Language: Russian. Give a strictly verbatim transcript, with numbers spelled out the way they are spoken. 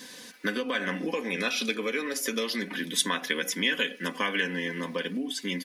На глобальном уровне наши договоренности должны предусматривать меры, направленные на борьбу с неинфекционными